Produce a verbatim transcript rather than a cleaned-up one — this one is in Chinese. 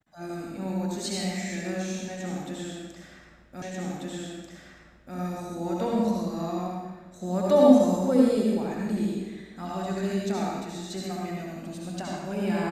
嗯，因为我之前学的是那种就是呃那种就是呃活动和活动和会议管理，然后就可以找就是这方面的工作，什么展会呀、